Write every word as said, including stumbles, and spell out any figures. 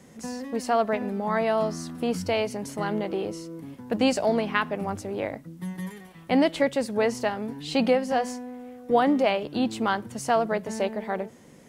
We celebrate memorials, feast days, and solemnities, but these only happen once a year. In the Church's wisdom, she gives us one day each month to celebrate the Sacred Heart of Jesus.